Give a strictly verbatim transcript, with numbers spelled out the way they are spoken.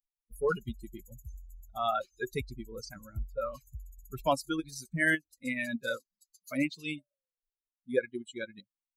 afford to feed two people, uh, take two people this time around. So responsibilities as a parent and uh, financially, you got to do what you got to do.